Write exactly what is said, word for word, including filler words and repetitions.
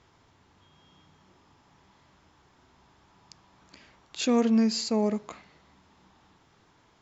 черный сорок